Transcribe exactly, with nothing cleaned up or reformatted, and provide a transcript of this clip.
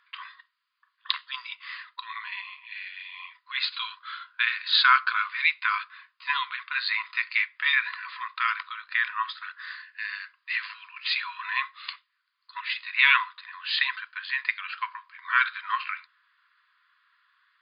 Quindi, come eh, questo è sacra verità, teniamo ben presente che per affrontare quello che è la nostra eh, evoluzione, consideriamo, teniamo sempre presente che lo scopo primario del nostro